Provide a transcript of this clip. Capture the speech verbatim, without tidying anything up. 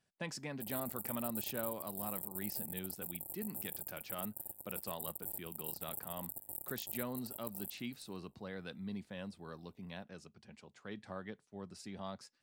Thanks again to John for coming on the show. A lot of recent news that we didn't get to touch on, but it's all up at field gulls dot com. Chris Jones of the Chiefs was a player that many fans were looking at as a potential trade target for the Seahawks.